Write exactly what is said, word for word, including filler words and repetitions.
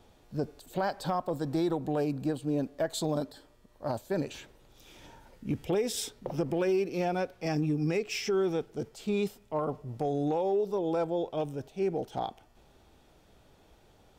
The flat top of the dado blade gives me an excellent uh, finish. You place the blade in it and you make sure that the teeth are below the level of the tabletop.